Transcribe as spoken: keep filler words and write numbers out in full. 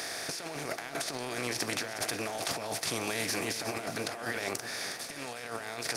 someone who absolutely needs to be drafted in all twelve team leagues, and he's someone I've been targeting in the later rounds because